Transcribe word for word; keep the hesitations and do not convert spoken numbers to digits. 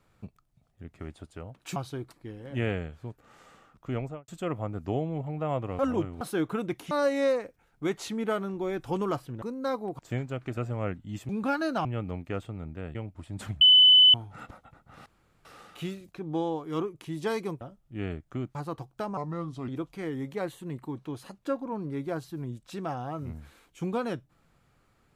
이렇게 외쳤죠. 봤어요 그게. 예. 그래서 그 영상 실제로 봤는데 너무 황당하더라고요. 봤어요. 그런데 기아의 외침이라는 거에 더 놀랐습니다. 끝나고 진행자 기자 생활 이십 년 넘게 하셨는데 영 보신 적이 어. 기, 그 뭐 여러 기자회견 예, 그 가서 덕담하면서 이렇게 얘기할 수는 있고 또 사적으로는 얘기할 수는 있지만 음. 중간에